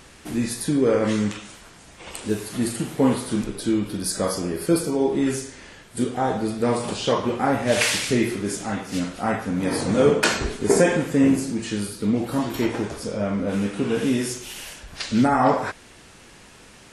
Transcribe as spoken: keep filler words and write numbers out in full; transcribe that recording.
these two um, the, these two points to to to discuss here. First of all, is do I does, does the shop do I have to pay for this item? Item, yes or no? The second thing, which is the more complicated um, and is now.